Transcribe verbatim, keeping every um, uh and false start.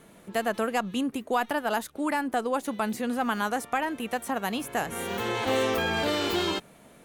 atorga vint-i-quatre de les quaranta-dues subvencions demanades per entitats sardanistes.